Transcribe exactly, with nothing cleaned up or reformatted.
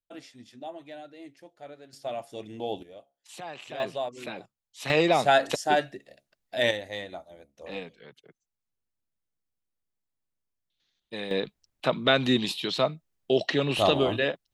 işin içinde ama genelde en çok Karadeniz taraflarında oluyor. Sel, sel, Biraz daha böyle sel. Seylan. Sel, sel, e, heyelan evet doğru. Evet, evet, evet. Ee, tam ben diyeyim istiyorsan. Okyanusta tamam. böyle